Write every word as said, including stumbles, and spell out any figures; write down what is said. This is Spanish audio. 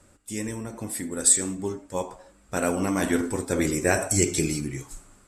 Tiene una configuración bullpup para una mayor portabilidad y equilibrio.